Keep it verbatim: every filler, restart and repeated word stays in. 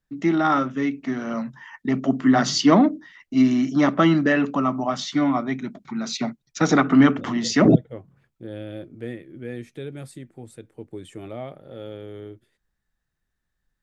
était là avec euh, les populations et il n'y a pas une belle collaboration avec les populations. Ça, c'est la première proposition. D'accord. Euh, ben, ben, je te remercie pour cette proposition-là. Euh,